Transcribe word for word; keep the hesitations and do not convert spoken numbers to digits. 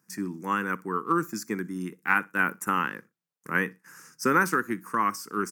to line up where Earth is going to be at that time, right? So an asteroid could cross Earth